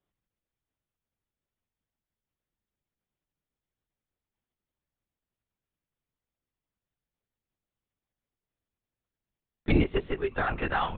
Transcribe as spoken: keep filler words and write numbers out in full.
Quindi sei seguito anche da un